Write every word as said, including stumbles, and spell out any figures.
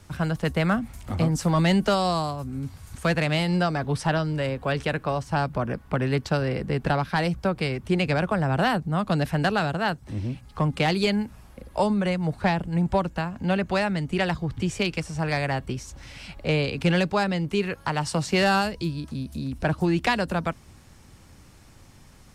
trabajando este tema. Ajá. En su momento fue tremendo, me acusaron de cualquier cosa por, por el hecho de, de trabajar esto que tiene que ver con la verdad, ¿no? Con defender la verdad, uh-huh. con que alguien, hombre, mujer, no importa, no le pueda mentir a la justicia y que eso salga gratis, eh, que no le pueda mentir a la sociedad y, y, y perjudicar a otra persona